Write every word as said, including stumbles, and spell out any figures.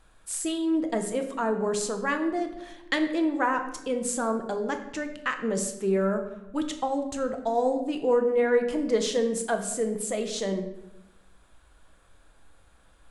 seemed as if I were surrounded and enwrapped in some electric atmosphere which altered all the ordinary conditions of sensation.